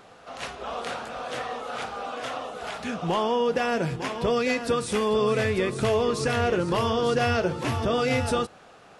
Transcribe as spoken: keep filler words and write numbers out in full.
مادر توی تو سوره کوثر، مادر توی تو